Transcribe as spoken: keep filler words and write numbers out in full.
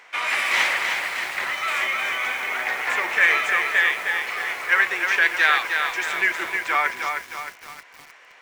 It's okay, it's okay. Everything checked out. Just a new Dodge.